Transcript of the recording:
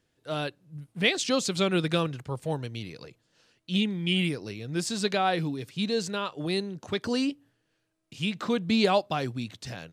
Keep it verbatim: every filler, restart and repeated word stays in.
uh, Vance Joseph's under the gun to perform immediately. Immediately. And this is a guy who, if he does not win quickly, he could be out by week ten.